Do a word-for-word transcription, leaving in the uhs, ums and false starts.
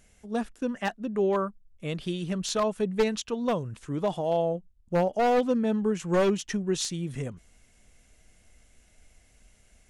left them at the door, and he himself advanced alone through the hall, while all the members rose to receive him.